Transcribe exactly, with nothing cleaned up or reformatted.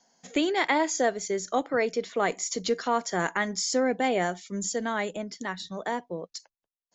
Athena Air Services operated flights to Jakarta and Surabaya from Senai International Airport.